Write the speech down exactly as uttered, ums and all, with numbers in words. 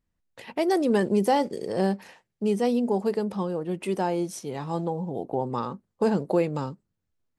哎，那你们你在呃你在英国会跟朋友就聚到一起，然后弄火锅吗？会很贵吗？